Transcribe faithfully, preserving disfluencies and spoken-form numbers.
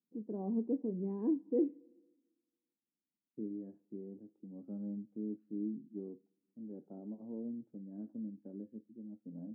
tu trabajo que soñaste. Sí, así es, lastimosamente, sí, yo cuando ya estaba más joven soñaba con entrar al Ejército Nacional.